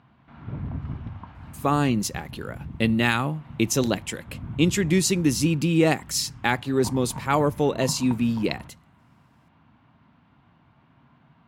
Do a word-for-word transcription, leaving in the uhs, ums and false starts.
Finds Acura, and now it's electric. Introducing the Z D X, Acura's most powerful S U V yet.